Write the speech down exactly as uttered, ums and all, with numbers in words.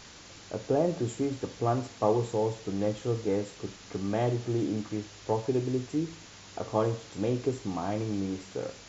A plan to switch the plant's power source to natural gas could dramatically increase profitability, according to Jamaica's mining minister.